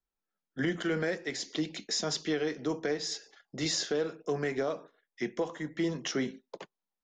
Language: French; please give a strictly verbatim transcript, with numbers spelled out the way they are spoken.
Luc Lemay explique s'inspirer d'Opeth, d'Eastvale Omega et Porcupine Tree.